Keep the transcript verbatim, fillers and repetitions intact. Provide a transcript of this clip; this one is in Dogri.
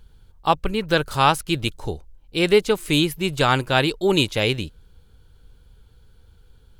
अपनी दरखास्त गी दिक्खो, एह्‌दे च फीस दी जानकारी होनी चाहिदी।